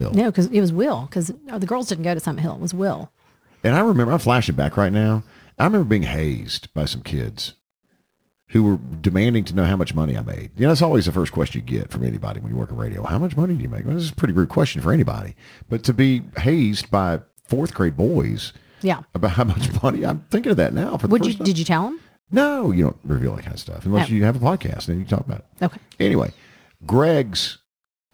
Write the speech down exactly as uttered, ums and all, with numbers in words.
Will. No, because it was Will. Because the girls didn't go to Summit Hill. It was Will. And I remember, I'm flashing back right now. I remember being hazed by some kids who were demanding to know how much money I made. You know, that's always the first question you get from anybody when you work in radio. How much money do you make? Well, this is a pretty rude question for anybody. But to be hazed by fourth grade boys yeah. about how much money, I'm thinking of that now. For the Would first you, time. Did you tell them? No, you don't reveal that kind of stuff unless no. you have a podcast and you talk about it. Okay. Anyway, Greg's